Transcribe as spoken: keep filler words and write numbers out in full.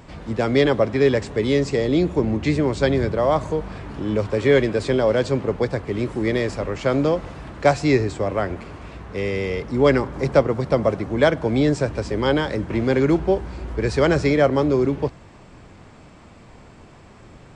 Y también a partir de la experiencia del INJU en muchísimos años de trabajo, los talleres de orientación laboral son propuestas que el INJU viene desarrollando casi desde su arranque. Eh, y bueno, esta propuesta en particular comienza esta semana el primer grupo, pero se van a seguir armando grupos.